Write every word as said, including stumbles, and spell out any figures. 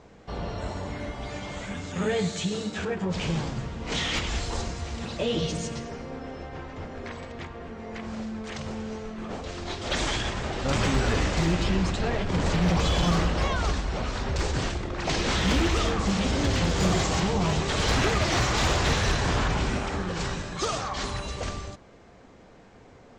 Red team triple kill. Aced. Blue team's turret has been destroyed. Blue team's inhibitor has been destroyed.